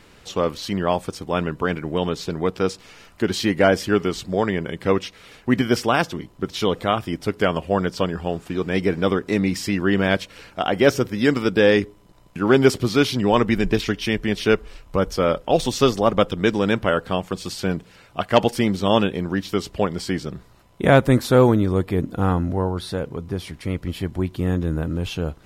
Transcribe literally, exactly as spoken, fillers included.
So I have senior offensive lineman Brandon Wilmison with us. Good to see you guys here this morning. And, and Coach, we did this last week with Chillicothe. You took down the Hornets on your home field. Now you get another M E C rematch. Uh, I guess at the end of the day, you're in this position. You want to be in the district championship, but uh, also says a lot about the Midland Empire Conference to send a couple teams on and, and reach this point in the season. Yeah, I think so. When you look at um, where we're set with district championship weekend and that Misha